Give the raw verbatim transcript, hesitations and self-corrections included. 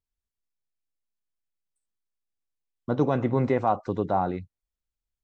Ma tu quanti punti hai fatto totali?